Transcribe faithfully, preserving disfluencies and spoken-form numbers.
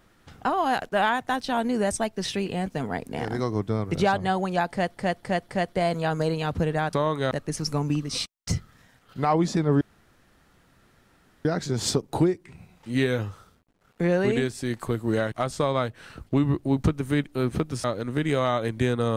Oh, I, I thought y'all knew that's like the street anthem right now. Yeah, they gonna go dumb. Did y'all know when y'all cut, cut, cut, cut that, and y'all made it, and y'all put it out Song that this was gonna be the shit? Nah, we seen the re reaction so quick. Yeah. Really? We did see a quick reaction. I saw like we we put the video, uh, put this out in the video out, and then uh.